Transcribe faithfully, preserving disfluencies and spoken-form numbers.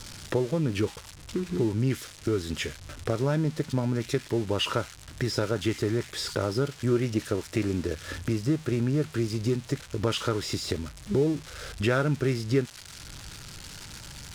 болгону жок. Бул миф өзүнчө. Парламенттик мамлекет бул башка. Биз ага жете элекпиз азыр юридикалык тилинде. Бизде премьер президенттик башкаруу система. Бул жарым президент